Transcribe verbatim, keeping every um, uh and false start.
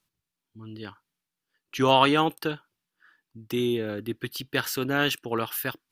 comment dire, tu orientes des, euh, des petits personnages pour leur faire